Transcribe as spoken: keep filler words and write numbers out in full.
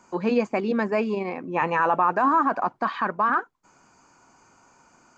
وهي سليمة زي يعني على بعضها هتقطعها أربعة.